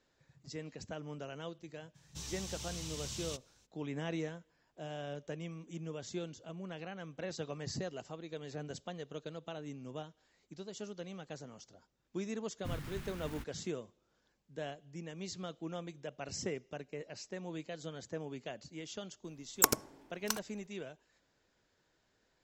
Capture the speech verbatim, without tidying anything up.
gent que està al món de la nàutica, gent que fan innovació culinària, eh, tenim innovacions amb una gran empresa com és Seat, la fàbrica més gran d'Espanya, però que no para d'innovar, i tot això ho tenim a casa nostra. Vull dir-vos que Martorell té una vocació de dinamisme econòmic de per se, perquè estem ubicats on estem ubicats, i això ens condiciona, perquè en definitiva